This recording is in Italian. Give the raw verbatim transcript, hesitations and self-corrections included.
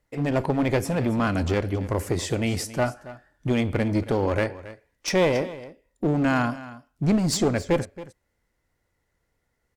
Nella comunicazione di un manager, di un professionista, di un imprenditore, c'è una dimensione per